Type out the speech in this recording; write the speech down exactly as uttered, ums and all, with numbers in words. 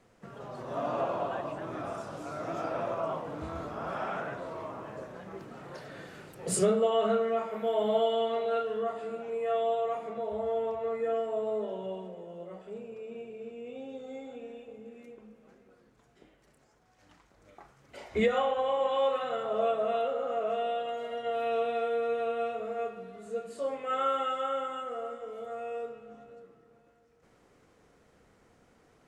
بسم الله الرحمن الرحيم يا رحمن يا رحيم يا رب زد صمد